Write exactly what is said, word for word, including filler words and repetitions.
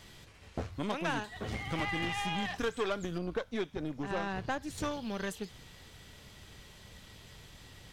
Maman, comment tu es très tôt là, mais nous avons eu un goût. Ah, t'as dit ça, mon respect.